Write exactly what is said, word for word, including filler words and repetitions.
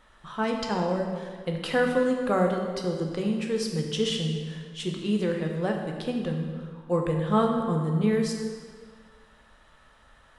a high tower, and carefully guarded till the dangerous magician should either have left the kingdom or been hung on the nearest